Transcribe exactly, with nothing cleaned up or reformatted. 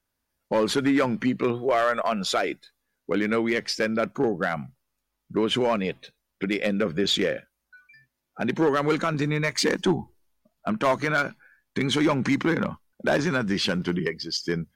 Also, the young people who are on site, well, you know, we extend that program, those who are on it, to the end of this year. And the program will continue next year too. I'm talking uh, things for young people, you know. That is in addition to the existing